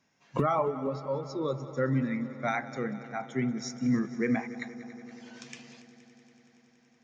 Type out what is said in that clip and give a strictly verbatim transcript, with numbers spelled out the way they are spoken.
Grau was also a determining factor in capturing the steamer "Rimac".